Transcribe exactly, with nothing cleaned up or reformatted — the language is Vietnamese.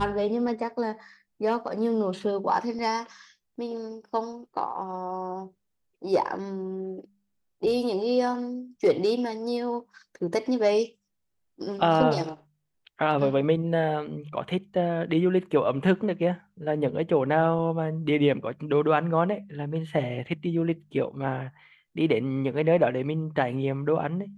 vậy, nhưng mà chắc là do có nhiều nỗi sợ quá thành ra mình không có dám đi những cái um, chuyến đi mà nhiều thử thách như vậy. Ừ, không dám. À, à, vậy vậy mình à, có thích à, đi du lịch kiểu ẩm thực nữa kia, là những cái chỗ nào mà địa điểm có đồ đồ ăn ngon ấy là mình sẽ thích đi du lịch kiểu mà đi đến những cái nơi đó để mình trải nghiệm đồ ăn ấy.